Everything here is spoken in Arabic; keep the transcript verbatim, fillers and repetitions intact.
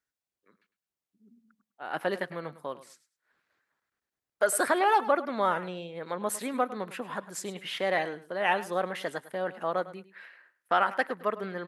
قفلتك منهم خالص. بس خلي بالك برضو، ما يعني ما المصريين برضو ما بيشوفوا حد صيني في الشارع، تلاقي عيال صغيره ماشيه زفاه والحوارات دي. فانا اعتقد برضو ان